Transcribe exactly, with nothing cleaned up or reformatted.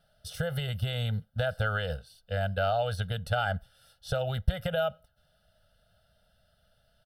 trivia game that there is, and uh, always a good time. So we pick it up